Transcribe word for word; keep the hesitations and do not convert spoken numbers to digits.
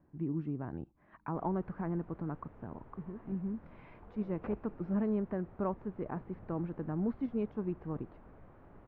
využívaný. Ale ono je to chránené potom ako celok. Uh-huh. Uh-huh. Čiže keď to zhrniem, ten proces je asi v tom, že teda musíš niečo vytvoriť.